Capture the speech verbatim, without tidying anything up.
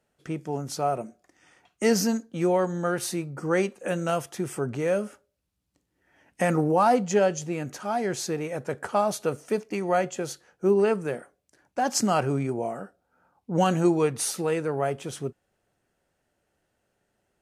people in Sodom. Isn't your mercy great enough to forgive? And why judge the entire city at the cost of fifty righteous who live there? That's not who you are, one who would slay the righteous with